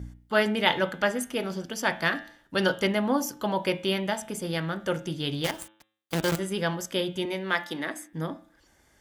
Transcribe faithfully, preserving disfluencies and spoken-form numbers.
Pues mira, lo que pasa es que nosotros acá, bueno, tenemos como que tiendas que se llaman tortillerías. Entonces digamos que ahí tienen máquinas, ¿no?